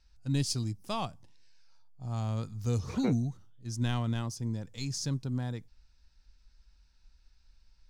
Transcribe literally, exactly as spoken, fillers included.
initially thought. Uh, the W H O is now announcing that asymptomatic